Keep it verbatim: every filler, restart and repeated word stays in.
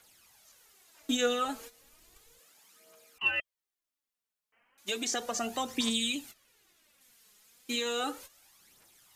Iya. Dia bisa pasang topi. Iya.